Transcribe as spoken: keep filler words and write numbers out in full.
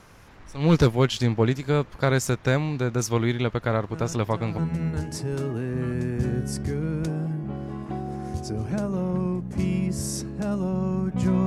Sunt multe voci din politică care se tem de dezvăluirile pe care ar putea să le facă în comun.